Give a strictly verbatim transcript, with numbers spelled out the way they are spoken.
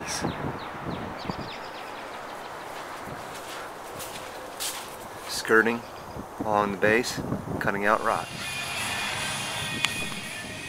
Skirting along the base, cutting out rock.